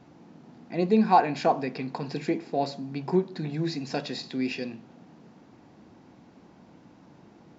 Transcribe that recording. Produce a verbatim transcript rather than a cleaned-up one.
Anything hard and sharp that can concentrate force would be good to use in such a situation.